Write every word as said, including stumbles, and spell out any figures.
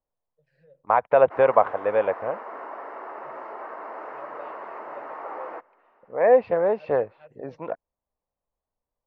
معاك تلات ارباع، خلي بالك ها. يلا يا عم، احسبها لك، خلي بالك. ماشي يا هات باشا. هات اسن-